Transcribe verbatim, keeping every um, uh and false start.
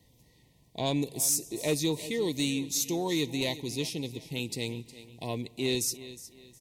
Um, as you'll hear, the story of the acquisition of the painting um, is